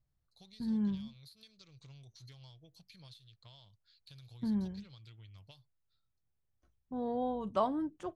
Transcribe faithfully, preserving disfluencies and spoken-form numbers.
거기서 음, 그냥 손님들은 그런 거 구경하고 커피 마시니까 걔는 거기서 음. 커피를 만들고 있나 봐. 어, 나는 좀